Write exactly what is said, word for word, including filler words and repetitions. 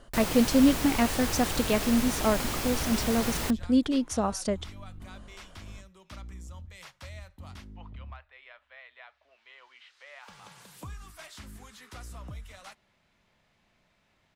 I continued my efforts after getting these articles until I was completely exhausted.